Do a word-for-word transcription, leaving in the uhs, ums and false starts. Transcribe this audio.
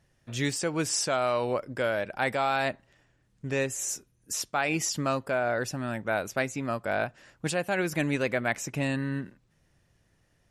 Juice was so good. I got this spiced mocha or something like that, spicy mocha, which I thought it was going to be like a Mexican